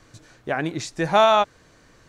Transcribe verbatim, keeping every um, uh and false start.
يعني اشتهاء